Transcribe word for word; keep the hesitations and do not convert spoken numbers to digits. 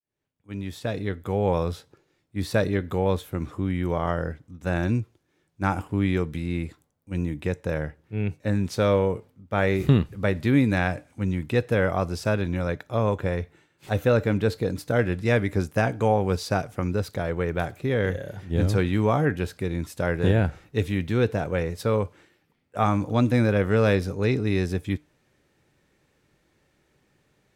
when you set your goals, you set your goals from who you are then, not who you'll be when you get there. Mm. And so by hmm. by doing that, when you get there, all of a sudden you're like, oh, okay, I feel like I'm just getting started. Yeah, because that goal was set from this guy way back here. Yeah. And yeah. so you are just getting started yeah. if you do it that way. So um, one thing that I've realized lately is if you